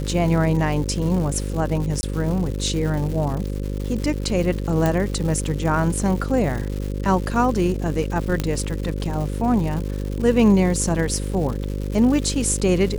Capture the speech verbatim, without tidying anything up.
January nineteenth was flooding his room with cheer and warmth. He dictated a letter to Mister John Sinclair, alcalde of the Upper District of California, living near Sutter's Fort, in which he stated